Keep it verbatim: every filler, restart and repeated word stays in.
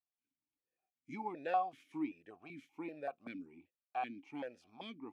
You are now free to reframe that memory and transmogrify